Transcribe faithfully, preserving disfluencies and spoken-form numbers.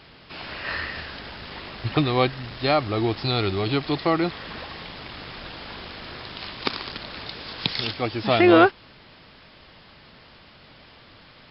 Men det var ett jävla gott snöre du har köpt åt för det. Jag ska inte säga något.